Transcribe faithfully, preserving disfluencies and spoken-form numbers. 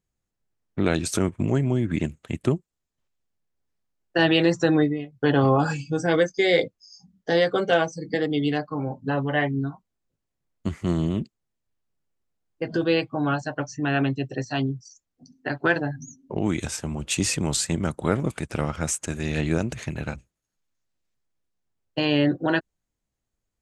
Hola, yo estoy muy, muy bien. ¿Y tú? También estoy muy bien, pero, ay, o sea, ves que te había contado acerca de mi vida como laboral, ¿no? Ujú. Que tuve como hace aproximadamente tres años. ¿Te acuerdas? Uy, hace muchísimo, sí, me acuerdo que trabajaste de ayudante general. En una